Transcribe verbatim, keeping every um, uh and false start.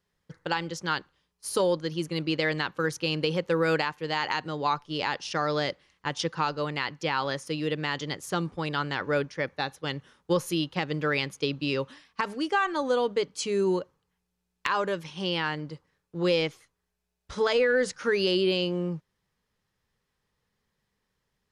but I'm just not sold that he's going to be there in that first game. They hit the road after that at Milwaukee, at Charlotte, at Chicago, and at Dallas. So you would imagine at some point on that road trip, that's when we'll see Kevin Durant's debut. Have we gotten a little bit too out of hand with players creating